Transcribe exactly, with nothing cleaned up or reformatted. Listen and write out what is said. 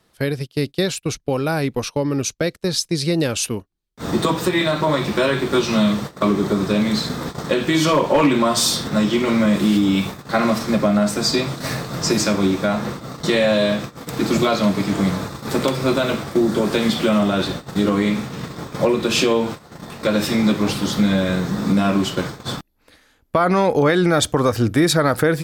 φέρθηκε και στους πολλά υποσχόμενους παίκτες της γενιάς του. Οι top τρία είναι ακόμα εκεί πέρα και παίζουν καλό επίπεδο τένις. Ελπίζω όλοι μας να γίνουμε ή κάνουμε αυτή την επανάσταση, σε εισαγωγικά, και, και τους βγάζαμε από εκεί που είναι. Θα τότε θα ήταν που το τένις πλέον αλλάζει η ροή. Όλο το show κατευθύνεται προς τους νε, νεαρούς παίκτες. Πάνω, ο Έλληνας πρωταθλητής αναφέρθηκε